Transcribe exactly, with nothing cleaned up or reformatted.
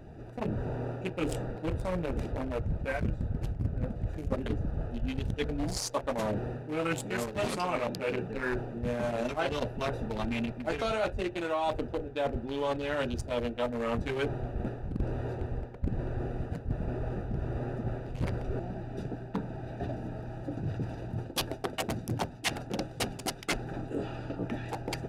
Keep those clips on the on the batteries. Did you just stick them on? Stuck them on. Well, there's there's clips on them, but if they're yeah, they're a little flexible. I mean, if you I thought about taking it off and putting a dab of glue on there. I just haven't gotten around to it.